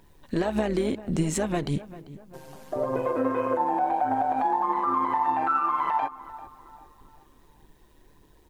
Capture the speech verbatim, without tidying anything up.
La vallée des avalés.